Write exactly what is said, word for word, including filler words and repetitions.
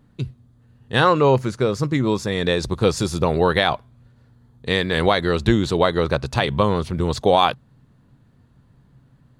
And I don't know if it's because some people are saying that it's because sisters don't work out. And, and white girls do, so white girls got the tight bones from doing squat.